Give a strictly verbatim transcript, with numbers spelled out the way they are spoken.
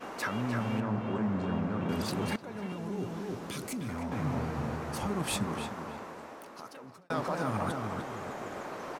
장량형, 오렌지형형 이런 식으로 색깔형으로 바뀌네요. 서유럽식으로. 빠져나가라.